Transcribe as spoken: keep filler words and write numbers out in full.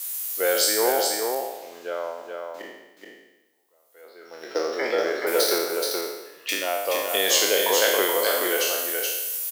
verzió, ugye a mondjuk az ő nevét, hogy ezt ő csinálta, és hogy ekkor jó az a híres, nagy híres